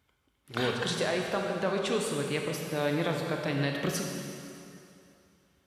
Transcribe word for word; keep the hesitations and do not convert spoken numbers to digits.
Вот. Скажите, а их там, когда вычесывают, я просто ни разу катания на эту процедуру